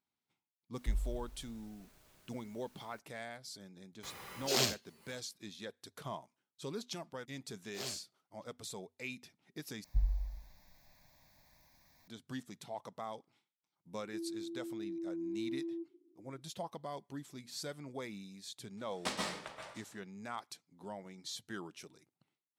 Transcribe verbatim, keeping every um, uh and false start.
looking forward to doing more podcasts and, and just knowing that the best is yet to come. So let's jump right into this on episode eight. It's a just briefly talk about, but it's, it's definitely uh, needed. I want to just talk about briefly seven ways to know if you're not growing spiritually.